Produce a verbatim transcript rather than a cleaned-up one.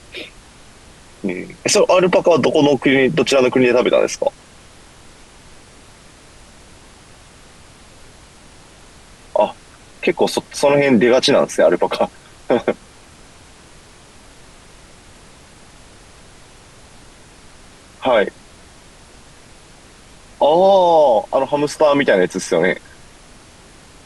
うん。それ、アルパカはどこの国、どちらの国で食べたんですか？あ、結構そ、その辺出がちなんですね、アルパカ。はい。ああ、あのハムスターみたいなやつですよね。